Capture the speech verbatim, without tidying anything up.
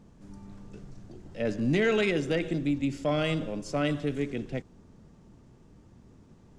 as nearly as they can be defined on scientific and technical